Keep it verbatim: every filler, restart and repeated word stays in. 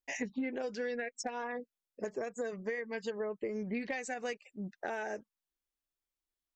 you know, during that time. That's that's a very much a real thing. Do you guys have like uh